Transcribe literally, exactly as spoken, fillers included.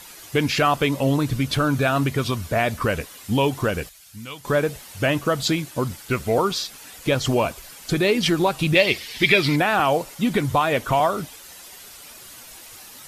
Been shopping only to be turned down because of bad credit, low credit, no credit, bankruptcy, or divorce? Guess what? Today's your lucky day, because now you can buy a car,